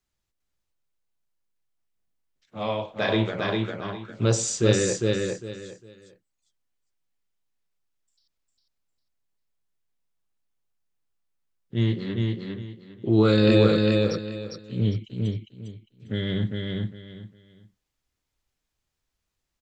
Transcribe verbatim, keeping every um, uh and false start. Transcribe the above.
اه اه تقريبا اه تقريبا اه بس بس آه، م- م- و م- م- م-